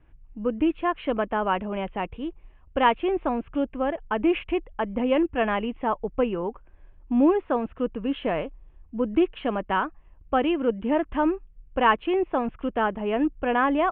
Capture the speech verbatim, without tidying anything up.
बुद्धीच्या क्षमता वाढवण्यासाठी प्राचीन संस्कृतवर अधिष्ठित अध्ययन प्रणालीचा उपयोग मूळ संस्कृत विषय बुद्धिक्षमता परिवृद्ध्यर्थं प्राचीन संस्कृताधयन प्रणाल्या